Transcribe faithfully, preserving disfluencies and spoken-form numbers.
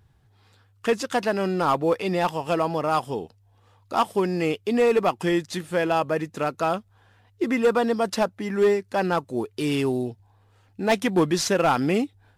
Kgetsi kgatlhanong nabo e ne ya gogelwa morago ka gonne e ne le bakgweetsi fela ba ditraka ebile ba ne ba thapilwe ka nako eo. Nna ke Bobby Serame